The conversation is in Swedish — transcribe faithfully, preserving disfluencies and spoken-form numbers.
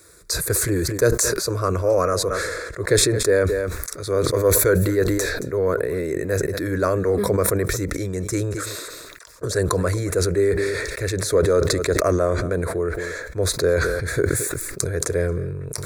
förflutet som han har. Alltså, då kanske inte alltså, att vara född i ett, då, i ett u-land och komma från i princip ingenting och sen komma hit. Alltså det är kanske inte så att jag tycker att alla människor måste vad heter det,